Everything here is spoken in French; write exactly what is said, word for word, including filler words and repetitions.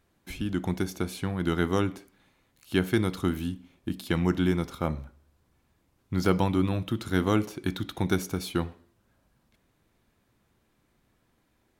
de contestation et de révolte qui a fait notre vie et qui a modelé notre âme. Nous abandonnons toute révolte et toute contestation.